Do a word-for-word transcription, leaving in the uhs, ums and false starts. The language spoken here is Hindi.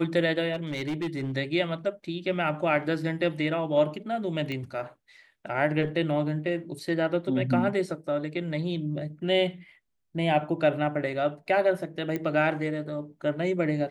बोलते रह जाओ यार, मेरी भी जिंदगी है। मतलब ठीक है, मैं आपको आठ दस घंटे अब दे रहा हूँ, अब और कितना दूं मैं दिन का? आठ घंटे, नौ घंटे, उससे ज्यादा तो मैं कहाँ हम्म। दे सकता हूँ। लेकिन नहीं, मैं इतने नहीं, आपको करना पड़ेगा। अब क्या कर सकते हैं भाई, पगार दे रहे तो अब करना ही पड़ेगा।